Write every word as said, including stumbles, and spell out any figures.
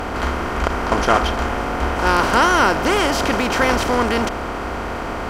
Oh, chops. Aha, this could be transformed into...